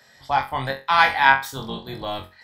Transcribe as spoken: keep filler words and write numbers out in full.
platform that I absolutely love.